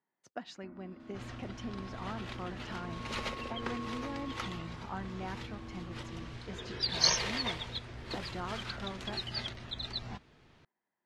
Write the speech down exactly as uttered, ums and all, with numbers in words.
especially when this continues on for a time. And when we are in pain, our natural tendency is to turn inward. A dog curls up